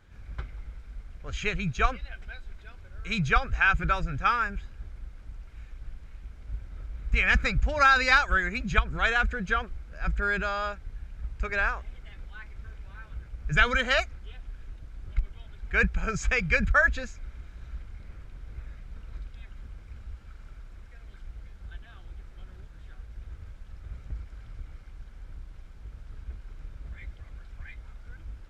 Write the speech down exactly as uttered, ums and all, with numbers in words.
Well, shit, he jumped. He jumped half a dozen times. Damn, that thing pulled out of the outrigger. He jumped right after it jumped, after it uh, took it out. Is that what it hit? Yeah. Good, say good purchase.